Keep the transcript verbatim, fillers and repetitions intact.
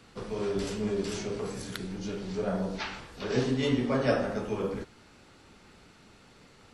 Которые мы за счет профицитов бюджета убираем. Вот эти деньги, понятно, которые